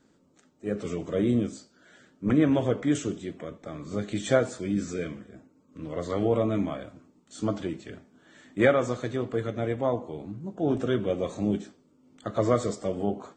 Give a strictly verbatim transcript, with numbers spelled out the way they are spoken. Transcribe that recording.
Я теж українець. Мені много пишуть, типа, там, захищати свої землі. Ну, розговору немає. Смотрите. Я раз захотел поехать на рыбалку, ну, полить рыбы, отдохнуть. Оказался ставок